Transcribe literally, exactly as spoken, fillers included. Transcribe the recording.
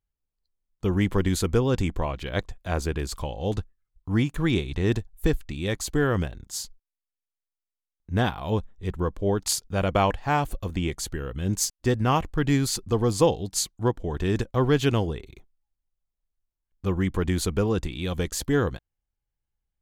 The Reproducibility Project, as it is called, recreated fifty experiments. Now, it reports that about half of the experiments did not produce the results reported originally. The reproducibility of experiments.